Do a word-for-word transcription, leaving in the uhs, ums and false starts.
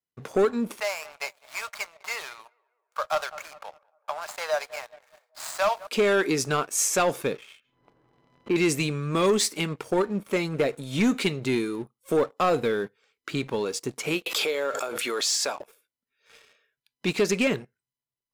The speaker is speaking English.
important thing that you can do for other people. I want to say that again. Self-care is not selfish. It is the most important thing that you can do for other people, is to take care of yourself. Because again,